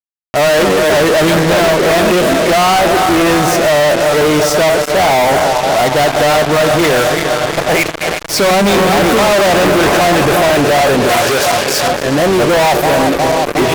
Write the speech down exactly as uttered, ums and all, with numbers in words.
All right, I mean, no, and if God is uh, a stuffed cow, I got God right here. So, I mean, I follow that under trying to define God into existence. And then you go off and